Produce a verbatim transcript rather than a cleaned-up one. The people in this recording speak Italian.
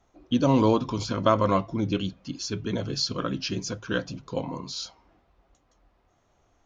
I download conservavano alcuni diritti, sebbene avessero la licenza Creative Commons.